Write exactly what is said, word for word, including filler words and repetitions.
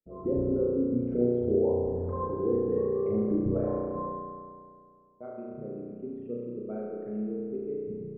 definitely be transformed, listen, and be blessed. That being said, if you came to church with a Bible, can you all take it?